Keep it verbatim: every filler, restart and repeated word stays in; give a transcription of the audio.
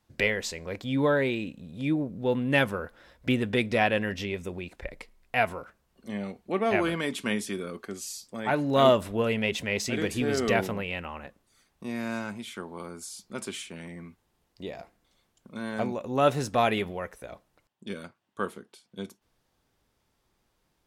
embarrassing. Like, you are a, you will never be the big dad energy of the week pick, ever. Yeah. What about ever. William H. Macy, though? Because like, I love I, William H. Macy, but he too. was definitely in on it. Yeah, he sure was. That's a shame. Yeah. And I lo- love his body of work, though. Yeah, perfect. It's